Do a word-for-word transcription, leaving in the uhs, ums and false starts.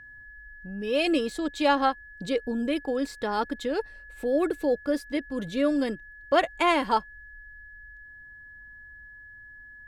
में नेईं सोचेआ हा जे उं'दे कोल स्टाक च फोर्ड फोकस दे पुर्जे होङन पर है हा।